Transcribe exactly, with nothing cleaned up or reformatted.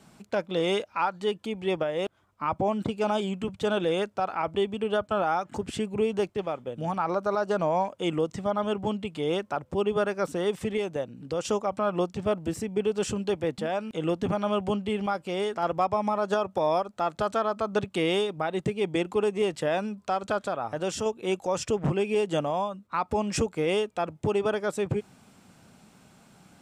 থাকলে আর যে কিবরিয়া ভাইয়ের আপন ঠিকানা ইউটিউব চ্যানেলে তার আপডেট ভিডিওটি আপনারা খুব শীঘ্রই দেখতে পারবেন। মহান আল্লাহ তাআলা যেন এই লতিফা নামের বোনটিকে তার পরিবারের কাছে ফিরিয়ে দেন। দর্শক, আপনারা লতিফার বেসিক ভিডিওতে শুনতে পেয়েছেন এই লতিফা নামের বোনটির মাকে তার বাবা মারা যাওয়ার পর তার চাচারা তাদেরকে বাড়ি থেকে বের করে দিয়েছেন। তার চাচারা দর্শক এই কষ্ট ভুলে গিয়ে যেন আপন সুখে তার পরিবারের কাছে